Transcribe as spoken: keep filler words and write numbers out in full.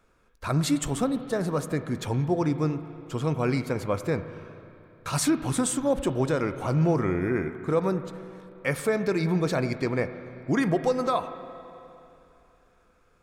당시 조선 입장에서 봤을 땐 그 정복을 입은 조선 관리 입장에서 봤을 땐 갓을 벗을 수가 없죠. 모자를, 관모를. 그러면 에프엠대로 입은 것이 아니기 때문에 우리 못 벗는다.